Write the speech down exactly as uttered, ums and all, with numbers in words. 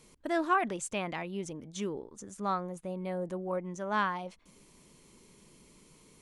but they'll hardly stand our using the jewels as long as they know the warden's alive.